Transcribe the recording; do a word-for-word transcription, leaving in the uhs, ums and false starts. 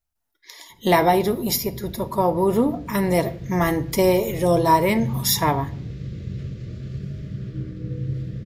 Labayru Institutuko buru Ander Manterolaren osaba.